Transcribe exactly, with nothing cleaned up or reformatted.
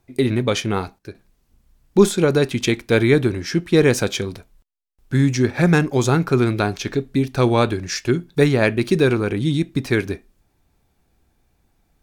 elini başına attı. Bu sırada çiçek darıya dönüşüp yere saçıldı. Büyücü hemen ozan kılığından çıkıp bir tavuğa dönüştü ve yerdeki darıları yiyip bitirdi.